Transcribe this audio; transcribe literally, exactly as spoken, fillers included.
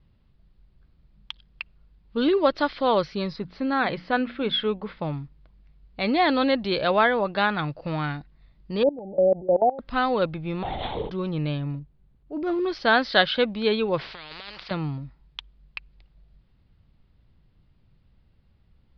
Holy Water Falls yɛ nsutene a esiane firi soro gu fam. Ɛnyɛ ɛno ne deɛ ɛware wɔ Ghana nko a, na mmom ɛyɛ deɛ ɛware paa wɔ abibiman ahodoɔ nyinaa mu. Wobɛhunu saa nsrahwɛbea yi wɔ Frau mantam mu.